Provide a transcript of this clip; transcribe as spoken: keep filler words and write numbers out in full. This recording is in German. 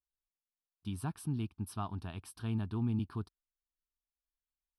Die Sachsen legten zwar unter Ex-Trainer Domenico